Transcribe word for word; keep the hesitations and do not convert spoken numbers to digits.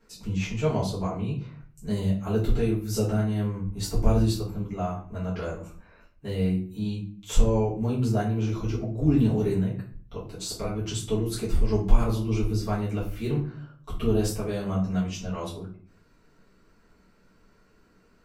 z pięćdziesięcioma osobami, ale tutaj zadaniem jest to bardzo istotnym dla menadżerów. I co moim zdaniem, jeżeli chodzi ogólnie o rynek, to te sprawy czysto ludzkie tworzą bardzo duże wyzwanie dla firm, które stawiają na dynamiczny rozwój.